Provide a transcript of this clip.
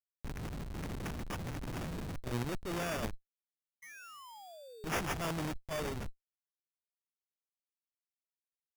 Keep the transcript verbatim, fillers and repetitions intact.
And look around. This is how many colors